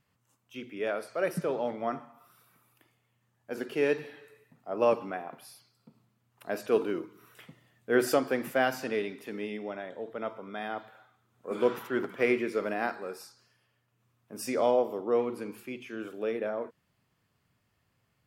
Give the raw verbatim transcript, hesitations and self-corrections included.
G P S, but I still own one. As a kid, I loved maps. I still do. There's something fascinating to me when I open up a map or look through the pages of an atlas and see all the roads and features laid out.